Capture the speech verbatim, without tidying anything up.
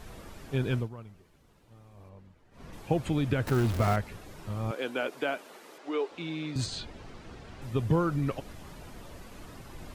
in, in the running game. Um, hopefully Decker is back, uh, and that, that will ease the burden